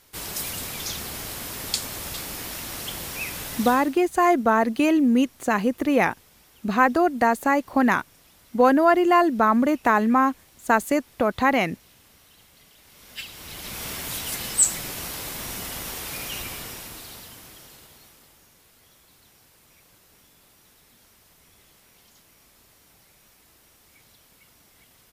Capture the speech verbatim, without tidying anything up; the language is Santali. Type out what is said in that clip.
ᱵᱟᱨᱜᱮᱥᱟᱭ ᱵᱟᱨᱜᱮᱞ ᱢᱤᱛ ᱥᱟᱹᱦᱤᱛ ᱨᱮᱭᱟᱜ ᱵᱷᱟᱫᱚᱨᱼᱫᱟᱥᱟᱭ ᱠᱷᱚᱱᱟᱜ ᱵᱚᱱᱳᱣᱟᱨᱤᱞᱟᱞ ᱵᱟᱸᱵᱽᱲᱮ ᱛᱟᱞᱢᱟ ᱥᱟᱥᱮᱛ ᱴᱚᱴᱷᱟ ᱨᱮᱱ